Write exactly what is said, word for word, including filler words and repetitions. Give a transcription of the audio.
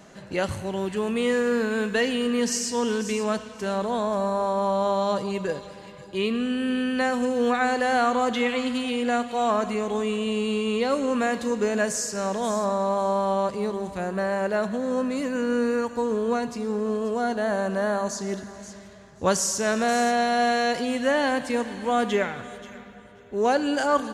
يخرج من بين الصلب والترائب إنه على رجعه لقادر يوم تبلى السرائر فما له من قوة ولا ناصر والسماء ذات الرجع والأرض